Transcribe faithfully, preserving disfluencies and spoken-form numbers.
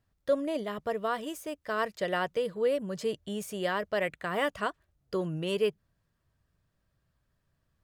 तुमने लापरवाही से कार चलाते हुए मुझे ई सी आर पर अटकाया था तो मेरे